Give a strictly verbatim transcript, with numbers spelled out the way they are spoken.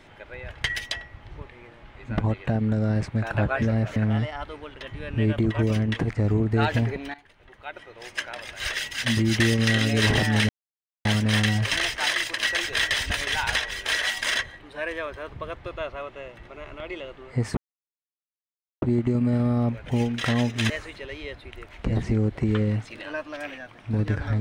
बहुत टाइम लगा इसमें काटना है, फिर वीडियो को एंड तक जरूर देखें। वीडियो में आगे बहुत मजा आने वाला है। इस वीडियो में आपको गाँव की कैसी होती है वो दिखाएंगे।